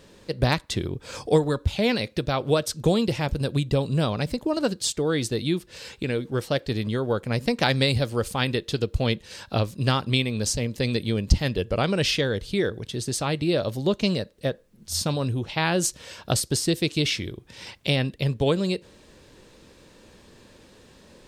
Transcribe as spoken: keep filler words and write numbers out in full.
get back to, or we're panicked about what's going to happen that we don't know. And I think one of the stories that you've, you know, reflected in your work, and I think I may have refined it to the point of not meaning the same thing that you intended, but I'm going to share it here, which is this idea of looking at, at someone who has a specific issue and, and boiling it